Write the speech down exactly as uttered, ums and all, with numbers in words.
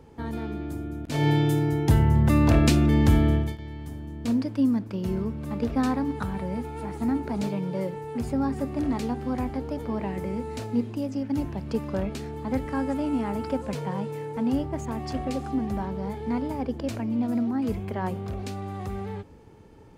ஒன்று தீமத்தேயு அதிகாரம் ஆறு வசனம் பன்னிரண்டு. விசுவாசத்தின் நல்ல போராட்டத்தை போராடு, நித்திய ஜீவனை பற்றிக்கொள், அதற்காகவே நீ அழைக்கப்பட்டாய், அநேக சாட்சிகளுக்கு முன்பாக நல்ல அறிக்கை பண்ணினவனுமாய் இருக்கிறாய்.